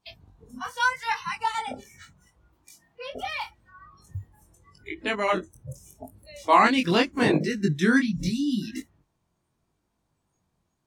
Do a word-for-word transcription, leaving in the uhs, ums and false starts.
Sergeant, I got it. Kick it. Never. Barney Glickman did the dirty deed.